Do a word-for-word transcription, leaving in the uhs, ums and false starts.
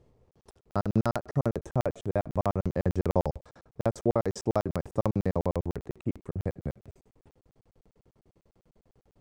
I'm not trying to touch that bottom edge at all. That's why I slide my thumbnail over it to keep from hitting it.